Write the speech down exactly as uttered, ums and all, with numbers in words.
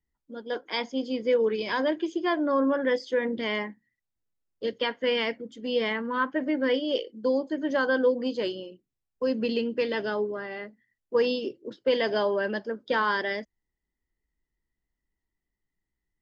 मतलब ऐसी चीजें हो रही है। अगर किसी का नॉर्मल रेस्टोरेंट है या कैफे है, कुछ भी है, वहां पे भी भाई दो से तो ज्यादा लोग ही चाहिए। कोई बिलिंग पे लगा हुआ है, कोई उस पे लगा हुआ है, मतलब क्या आ रहा है।